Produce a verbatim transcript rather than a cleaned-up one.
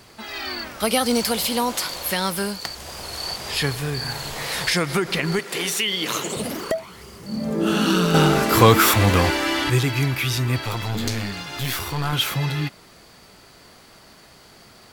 Regarde une étoile filante, fais un vœu. Je veux... Je veux qu'elle me désire. Ah, croque fondant. Des légumes cuisinés par bon Dieu. Du fromage fondu.